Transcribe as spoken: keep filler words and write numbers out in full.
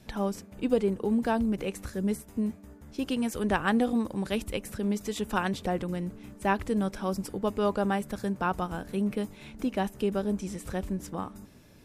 über den Umgang mit Extremisten. Hier ging es unter anderem um rechtsextremistische Veranstaltungen, sagte Nordhausens Oberbürgermeisterin Barbara Rinke, die Gastgeberin dieses Treffens war.